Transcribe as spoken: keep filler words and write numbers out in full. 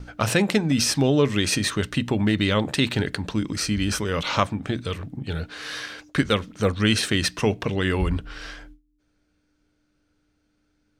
I think in these smaller races where people maybe aren't taking it completely seriously or haven't put their, you know, put their, their race face properly on,